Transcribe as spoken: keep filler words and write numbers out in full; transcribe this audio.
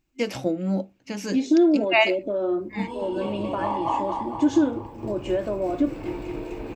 些头目，就是其实我应该觉得，我能明白你说什么，就是我觉得哦，就